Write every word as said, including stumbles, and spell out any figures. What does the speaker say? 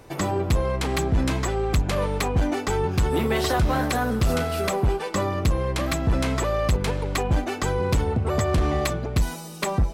Nimeshapata mchuchu.